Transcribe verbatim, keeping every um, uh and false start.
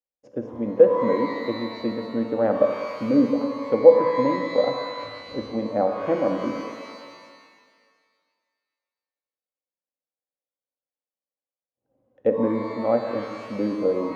As the wind does move, as you see, just moves around, but smoother. So what this means for us is when our camera moves, it moves nice and smoothly